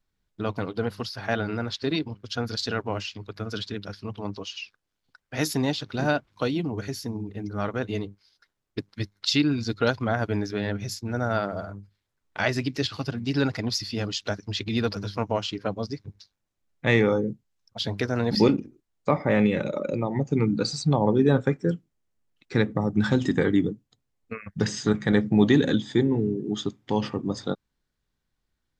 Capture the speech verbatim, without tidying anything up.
لو كان قدامي فرصه حالا ان انا اشتري، ما كنتش هنزل اشتري اربعة وعشرين، كنت هنزل اشتري ب ألفين وتمنتاشر. بحس ان هي شكلها قيم، وبحس ان ان العربيه يعني بت بتشيل ذكريات معاها بالنسبه لي. يعني بحس ان انا عايز اجيب دي عشان خاطر دي اللي انا كان نفسي فيها، مش بتاعت مش الجديده بتاعت ألفين واربعة وعشرين. فاهم قصدي؟ ايوه ايوه. عشان كده انا نفسي. بقول صح يعني. انا عامه الاساس ان العربيه دي انا فاكر كانت مع ابن خالتي تقريبا، مم. بس كانت موديل ألفين وستاشر مثلا.